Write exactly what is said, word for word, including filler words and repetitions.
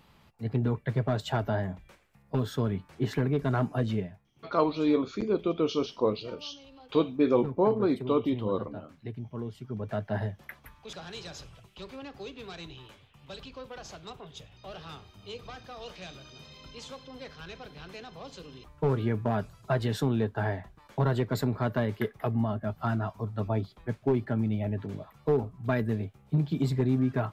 लेकिन डॉक्टर के पास छाता है। ओह सॉरी, इस लड़के का नाम अजय है। Causa i el fi de totes les coses. Tot ve del poble i tot hi torna. लेकिन पड़ोसी को बताता है कुछ कहा नहीं जा सकता क्योंकि उन्हें कोई बीमारी नहीं है, बल्कि कोई बड़ा सदमा पहुंचा है। और हाँ, एक बात का और ख्याल रखना, इस वक्त उनके खाने पर ध्यान देना बहुत जरूरी है। और ये बात अजय सुन लेता है और अजय कसम खाता है कि अब माँ का खाना और दवाई में कोई कमी नहीं आने दूंगा। ओह बाय द वे, इनकी इस गरीबी का